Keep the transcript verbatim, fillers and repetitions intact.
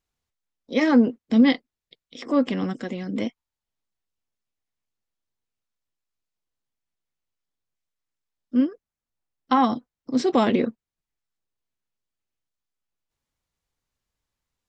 いや、ダメ。飛行機の中で読んで。んあ、おそばあるよ。